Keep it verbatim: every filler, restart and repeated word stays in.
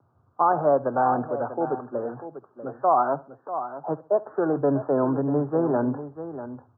I Heard the Land with a Hobbit Play, Messiah, has actually been filmed in New Zealand.